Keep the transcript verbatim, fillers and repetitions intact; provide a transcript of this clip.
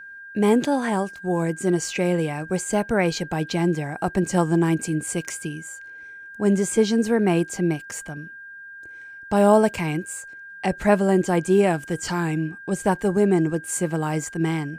Mental health wards in Australia were separated by gender up until the nineteen sixties, when decisions were made to mix them. By all accounts, a prevalent idea of the time was that the women would civilise the men.